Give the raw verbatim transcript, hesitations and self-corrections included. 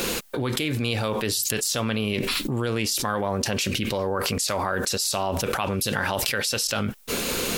what gave me hope is that so many really smart, well-intentioned people are working so hard to solve the problems in our healthcare system.